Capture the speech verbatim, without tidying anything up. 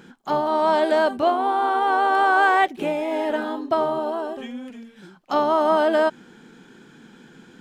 All aboard, get on board. All aboard.